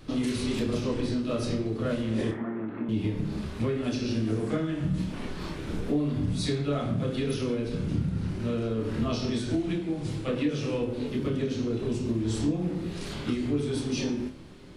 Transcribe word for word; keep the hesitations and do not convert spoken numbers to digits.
Университете прошла презентация в Украине в тот момент книги «Война чужими руками». Он всегда поддерживает э, нашу республику, поддерживал и поддерживает русскую весну. И, пользуясь случаем,